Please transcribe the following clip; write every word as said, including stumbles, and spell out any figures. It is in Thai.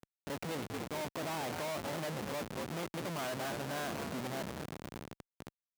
โอเคก็ก็ได้ก็งั้นผมก็ไม่ไม่ต้องมาแล้วนะนะดีไหมฮะ